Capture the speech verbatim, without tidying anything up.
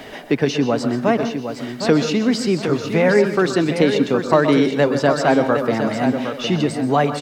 because she wasn't invited. So she received her very first invitation to a party that was outside of our family, and she just lights